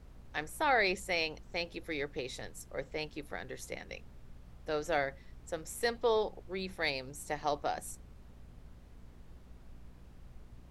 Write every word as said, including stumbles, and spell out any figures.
I'm sorry saying thank you for your patience or thank you for understanding. Those are some simple reframes to help us.